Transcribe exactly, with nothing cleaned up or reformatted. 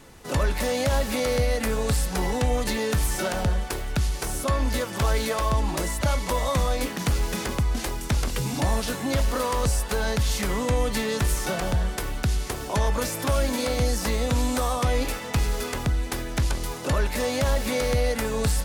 Только я верю, сбудется сон, где вдвоем мы с тобой. Может, мне просто чудится образ твой неземной. Только я верю,